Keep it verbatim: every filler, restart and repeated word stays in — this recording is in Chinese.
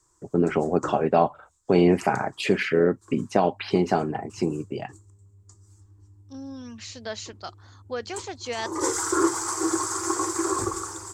有可能时候会考虑到婚姻法确实比较偏向男性一点。嗯，是的，是的，我就是觉得。